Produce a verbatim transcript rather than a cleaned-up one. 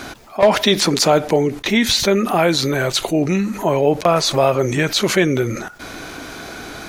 Auch die zum Zeitpunkt tiefsten Eisenerzgruben Europas waren hier zu finden.